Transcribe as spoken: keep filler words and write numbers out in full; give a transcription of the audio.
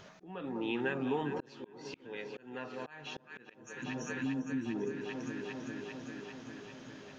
Uma menina monta sua bicicleta na faixa de pedestres.